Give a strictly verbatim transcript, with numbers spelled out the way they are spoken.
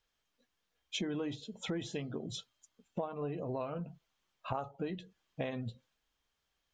She released three singles: "Finally Alone", "Heartbeat", and